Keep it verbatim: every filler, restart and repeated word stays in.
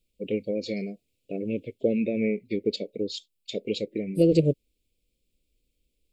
Hotel পাওয়া যায় না, তার মধ্যে কম দামে যেহেতু ছাত্র ছাত্রছাত্রী আমরা।